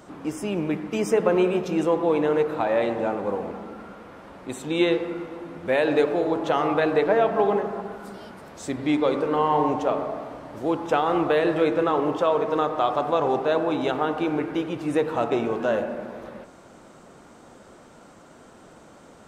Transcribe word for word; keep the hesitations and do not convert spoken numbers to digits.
इसी मिट्टी से बनी हुई चीज़ों को इन्होंने खाया इन जानवरों में। इसलिए बैल देखो, वो चांद बैल देखा है आप लोगों ने, सिब्बी का इतना ऊंचा, वो चांद बैल जो इतना ऊंचा और इतना ताकतवर होता है, वो यहाँ की मिट्टी की चीज़ें खा के ही होता है।